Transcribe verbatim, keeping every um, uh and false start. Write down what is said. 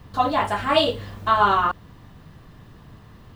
เขาอยากจะให้